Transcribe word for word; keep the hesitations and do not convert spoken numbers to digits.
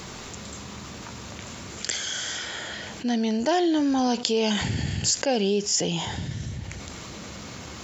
на миндальном молоке с корицей